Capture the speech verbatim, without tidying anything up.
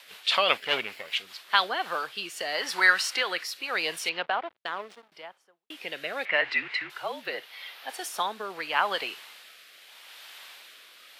a ton of COVID infections. However, he says we're still experiencing about a thousand deaths a week in America due to COVID. That's a somber reality.